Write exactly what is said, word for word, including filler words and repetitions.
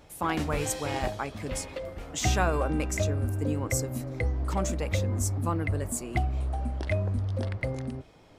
find ways where I could show a mixture of the nuance of contradictions, vulnerability,